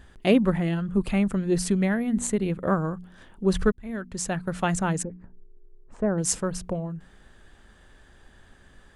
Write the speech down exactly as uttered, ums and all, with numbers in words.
Abraham, who came from the Sumerian city of Ur, was prepared to sacrifice Isaac, Sarah's firstborn.